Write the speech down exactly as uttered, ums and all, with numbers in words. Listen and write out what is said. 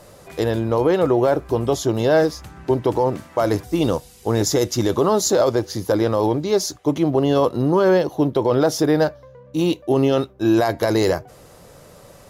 en el noveno lugar con doce unidades, junto con Palestino. Universidad de Chile con once, Audax Italiano con diez, Coquimbo Unido nueve, junto con La Serena y Unión La Calera.